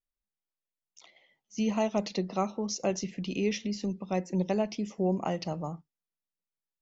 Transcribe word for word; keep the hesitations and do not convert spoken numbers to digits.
Sie heiratete Gracchus, als sie für die Eheschließung bereits in relativ hohem Alter war.